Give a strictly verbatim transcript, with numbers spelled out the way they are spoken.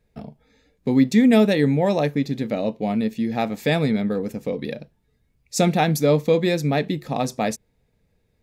But we do know that you're more likely to develop one if you have a family member with a phobia. Sometimes, though, phobias might be caused by